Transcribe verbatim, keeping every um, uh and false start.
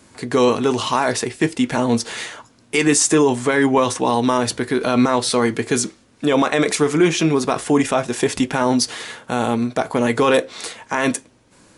could go a little higher, say fifty pounds, it is still a very worthwhile mouse because uh, mouse sorry because you know, my M X Revolution was about forty-five to fifty pounds um, back when I got it, and